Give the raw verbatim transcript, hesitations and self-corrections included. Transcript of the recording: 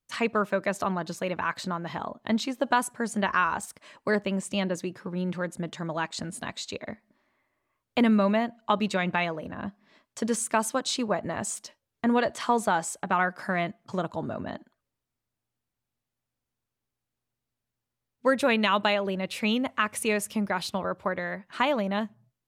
hyper-focused on legislative action on the Hill, and she's the best person to ask where things stand as we careen towards midterm elections next year. In a moment, I'll be joined by Elena to discuss what she witnessed and what it tells us about our current political moment. We're joined now by Elena Treen, Axios congressional reporter. Hi, Elena.